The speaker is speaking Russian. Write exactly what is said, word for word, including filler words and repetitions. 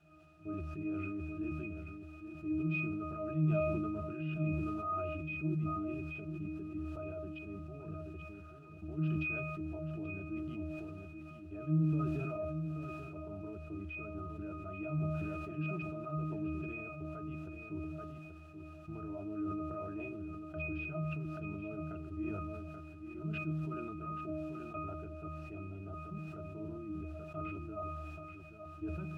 Были свежие следы, идущие в направлении, откуда мы пришли, а еще виднелись какие-то беспорядочные бороды, большей частью по форме дуги. Я минуту озирался, потом бросил еще один взгляд на яму и решил, что надо побыстрее уходить отсюда. Мы рванули в направлении, ощущавшемся мною как верно, и вышли вскоре на тропу, однако совсем не на ту, которую я ожидал. Я так